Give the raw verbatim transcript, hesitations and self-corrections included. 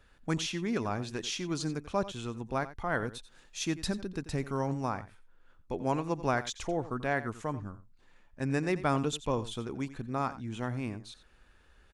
When she realized that she was in the clutches of the black pirates, she attempted to take her own life, but one of the blacks tore her dagger from her, and then they bound us both so that we could not use our hands.